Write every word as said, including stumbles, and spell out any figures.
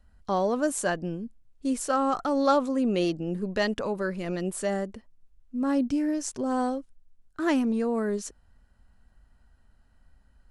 All of a sudden, he saw a lovely maiden who bent over him and said, "My dearest love, I am yours,